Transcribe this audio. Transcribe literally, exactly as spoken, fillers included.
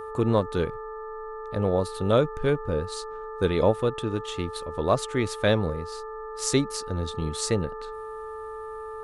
could not do, and it was to no purpose that he offered to the chiefs of illustrious families seats in his new senate.